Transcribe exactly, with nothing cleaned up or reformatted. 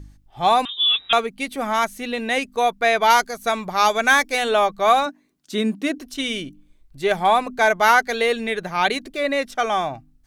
हम अब किछु हासिल नहि कऽ पयबाक सम्भावनाकेँ लऽ कऽ चिन्तित छी जे हम करबाक लेल निर्धारित केने छलहुँ।